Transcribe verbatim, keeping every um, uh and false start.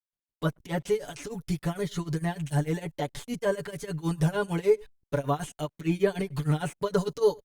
पत्त्याचे अचूक ठिकाण शोधण्यात झालेल्या टॅक्सी चालकाच्या गोंधळामुळे प्रवास अप्रिय आणि घृणास्पद होतो.